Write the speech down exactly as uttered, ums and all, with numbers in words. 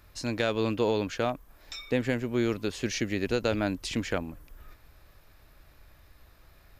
Sizin qəbulunda olmuşam. Demişəm ki, bu yurdu sürüşüb gedir də, mən tikmişəm.